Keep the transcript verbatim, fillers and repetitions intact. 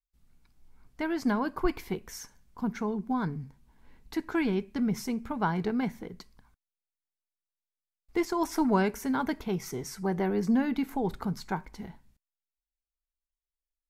There is now a quick fix, control one, to create the missing provider method. This also works in other cases where there is no default constructor.